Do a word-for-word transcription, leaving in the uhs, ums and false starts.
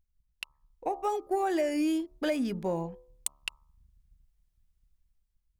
Woƒe ŋkuwo le ɣi kple yibɔ.